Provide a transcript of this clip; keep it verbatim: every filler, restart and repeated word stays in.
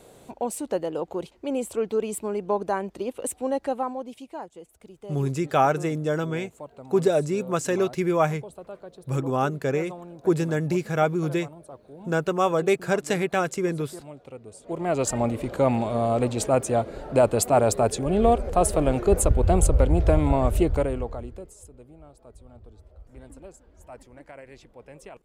o sută de locuri. Ministrul turismului Bogdan Trif spune că va modifica acest criteriu. मुंहिंजी car जे इंजण में कुछ अजीब मसइलो थी वियो आहे। भगवान करे कुछ नंढी खराबी हुजे, न त मां वॾे खर्च हेठां अची वेंदुसि। Urmează să modificăm legislația de atestare a stațiunilor, astfel încât să putem să permitem fiecărei localități să devină stațiune turistică. Bineînțeles, stațiune care are și potențial.